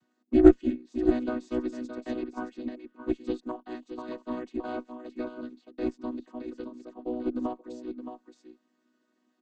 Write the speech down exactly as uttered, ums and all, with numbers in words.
We refuse to lend our services to any party which does not act as the authority of our government based on the concepts of all democracy. democracy.